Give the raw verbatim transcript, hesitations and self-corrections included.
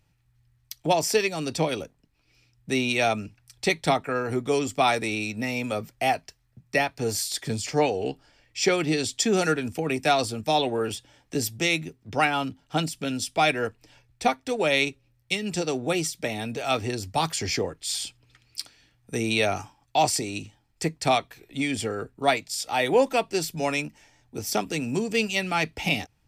while sitting on the toilet. The um, TikToker, who goes by the name of at Dapist Control, showed his two hundred forty thousand followers this big brown huntsman spider tucked away into the waistband of his boxer shorts. The uh, Aussie TikTok user writes, "I woke up this morning with something moving in my pants.